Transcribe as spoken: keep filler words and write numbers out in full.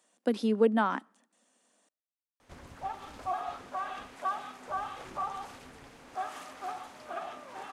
but he would not.